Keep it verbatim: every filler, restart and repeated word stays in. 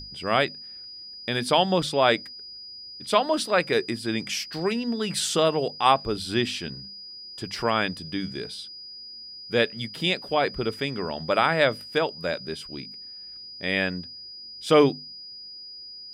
right? And it's almost like it's almost like a it's an extremely subtle opposition to trying to do this that you can't quite put a finger on. But I have felt that this week. And so